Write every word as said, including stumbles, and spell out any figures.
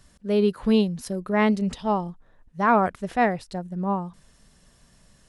Lady Queen, so grand and tall, thou art the fairest of them all.